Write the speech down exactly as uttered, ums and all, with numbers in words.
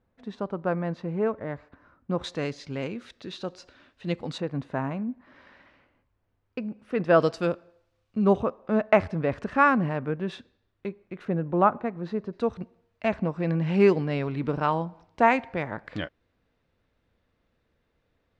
Dus dat het bij mensen heel erg nog steeds leeft. Dus dat vind ik ontzettend fijn. Ik vind wel dat we nog uh, echt een weg te gaan hebben. Dus ik, ik vind het belangrijk. Kijk, we zitten toch echt nog in een heel neoliberaal tijdperk. Ja.